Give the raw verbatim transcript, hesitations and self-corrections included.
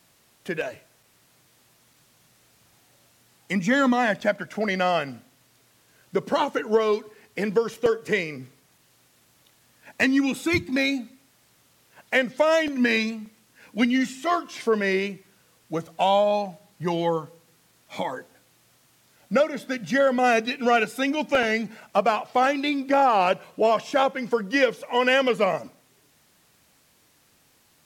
today. In Jeremiah chapter twenty-nine, the prophet wrote in verse thirteen, "And you will seek me and find me when you search for me with all your heart." Notice that Jeremiah didn't write a single thing about finding God while shopping for gifts on Amazon.